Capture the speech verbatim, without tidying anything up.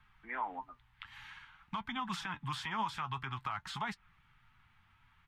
Minha honra. Na opinião do, sen do senhor, senador Pedro Táxi, vai